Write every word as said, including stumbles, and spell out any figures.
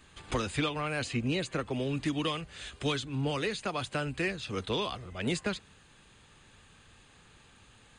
por decirlo de alguna manera, siniestra como un tiburón, pues molesta bastante, sobre todo a los bañistas